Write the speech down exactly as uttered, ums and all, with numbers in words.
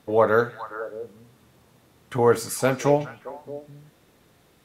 water towards the central